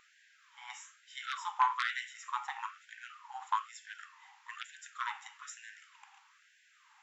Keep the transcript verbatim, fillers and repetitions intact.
Yes, he also provided his contact number and all from his family and offered to collect it personally.